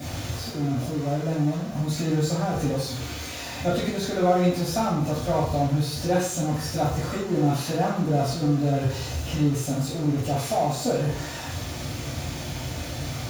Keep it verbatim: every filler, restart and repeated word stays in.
för länge. Hon skriver så här till oss. Jag tycker det skulle vara intressant att prata om hur stressen och strategierna förändras under krisens olika faser.